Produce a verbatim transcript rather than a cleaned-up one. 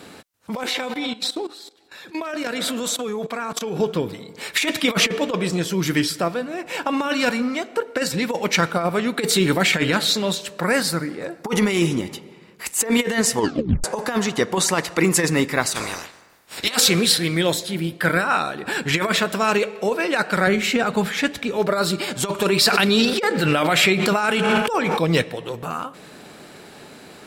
Vaša výsosť. Maliari sú so svojou prácou hotoví. Všetky vaše podobizne sú už vystavené a maliari netrpezlivo očakávajú, keď si ich vaša jasnosť prezrie. Poďme ich hneď. Chcem jeden svoj okamžite poslať princeznej Krasomiele. Ja si myslím, milostivý kráľ, že vaša tvár je oveľa krajšia ako všetky obrazy, zo ktorých sa ani jedna vašej tvári toľko nepodobá.